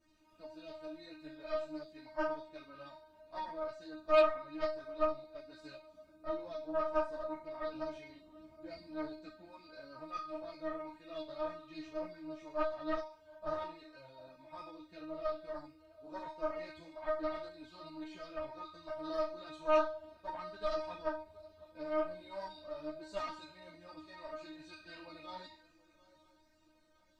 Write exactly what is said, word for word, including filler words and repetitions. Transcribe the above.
تفصيل خلية الأزمة في محافظة كربلاء. أمر السيد قائد عمليات كربلاء المقدسة اللواء قوات خاصة أبو بكر علي الهاشمي بأن تكون هناك مبادرة من خلال طيران الجيش ورمي المنشورات على أهالي محافظة كربلاء الكرام وغرف توعيتهم بعدم نزولهم من الشارع وغلق المحلات والأسواق. طبعا بدأ الحظر من يوم بالساعة ستمئة من يوم اثنين وعشرين ستة ولغاية